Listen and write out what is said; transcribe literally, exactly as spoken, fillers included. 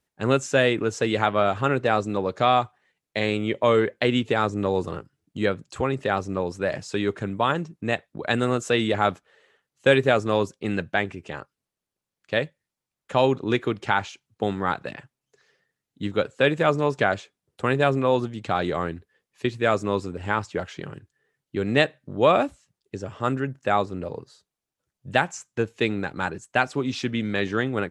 And let's say, let's say you have a one hundred thousand dollars car and you owe eighty thousand dollars on it. You have twenty thousand dollars there. So your combined net, and then let's say you have thirty thousand dollars in the bank account. Okay. Cold liquid cash, boom, right there. You've got thirty thousand dollars cash, twenty thousand dollars of your car you own, fifty thousand dollars of the house you actually own. Your net worth is one hundred thousand dollars. That's the thing that matters. That's what you should be measuring when it